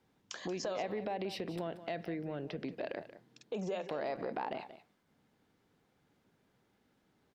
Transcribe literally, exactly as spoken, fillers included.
So everybody should want everyone to be better. Exactly. For everybody.